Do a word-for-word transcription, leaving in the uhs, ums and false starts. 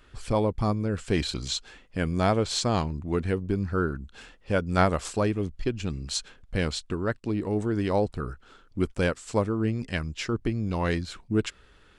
fell upon their faces, and not a sound would have been heard, had not a flight of pigeons passed directly over the altar, with that fluttering and chirping noise which